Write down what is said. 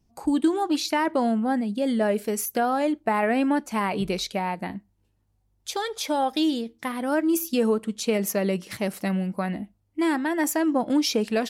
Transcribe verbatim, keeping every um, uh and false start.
کدومو بیشتر به عنوان یه لایف استایل برای ما تاییدش کردن. چون چاقی قرار نیست یهو تو چهل سالگی خفتمون کنه. نه، من اصلا با اون شکلاش